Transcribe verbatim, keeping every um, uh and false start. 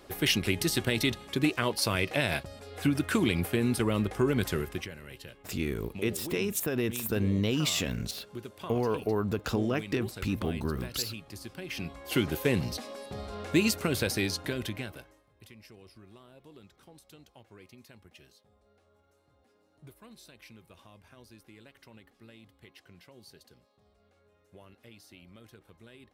efficiently dissipated to the outside air through the cooling fins around the perimeter of the generator. It states that it's the nations or, or the collective people groups. Heat dissipation through the fins. These processes go together. It ensures reliable and constant operating temperatures. The front section of the hub houses the electronic blade pitch control system. One A C motor per blade